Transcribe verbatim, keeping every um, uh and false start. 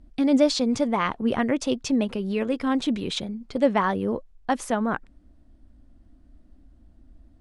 In addition to that, we undertake to make a yearly contribution to the value of Soma.